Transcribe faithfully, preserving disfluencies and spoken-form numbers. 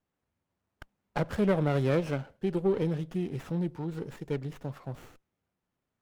Après leur mariage, Pedro Henrique et son épouse s'établissent en France.